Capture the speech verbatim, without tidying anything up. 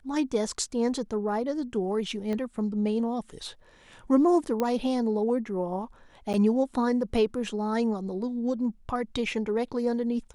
My desk stands at the right of the door as you enter from the main office. Remove the right-hand lower drawer, and you will find the papers lying on the little wooden partition directly underneath